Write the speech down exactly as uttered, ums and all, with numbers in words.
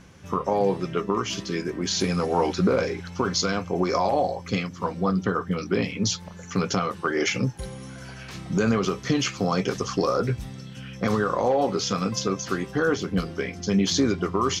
for all of the diversity that we see in the world today. For example, we all came from one pair of human beings from the time of creation. Then there was a pinch point at the flood, and we are all descendants of three pairs of human beings. And you see the diversity